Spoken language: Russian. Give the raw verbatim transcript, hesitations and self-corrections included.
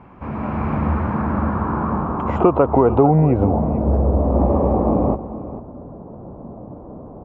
Что такое даунизм?